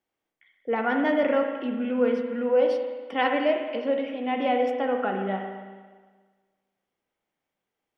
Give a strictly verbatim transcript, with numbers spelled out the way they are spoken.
La banda de rock y blues Blues Traveler es originaria de esta localidad.